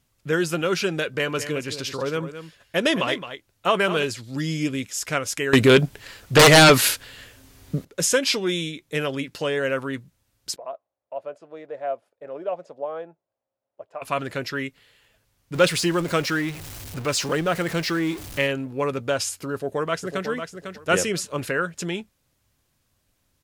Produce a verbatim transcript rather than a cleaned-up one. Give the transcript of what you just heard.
there's the notion that Bama's, Bama's going to just destroy, destroy them, them, and they, and might. they might. Alabama um, is really kind of scary good. They have essentially an elite player at every spot. Offensively, they have an elite offensive line, like top five in the country, the best receiver in the country, the best running back in the country, and one of the best three or four quarterbacks in the country. In the country. That yep. seems unfair to me.